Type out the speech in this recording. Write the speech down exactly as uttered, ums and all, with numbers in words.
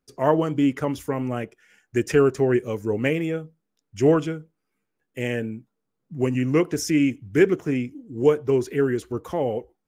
R one B comes from like the territory of Romania, Georgia. And when you look to see biblically what those areas were called,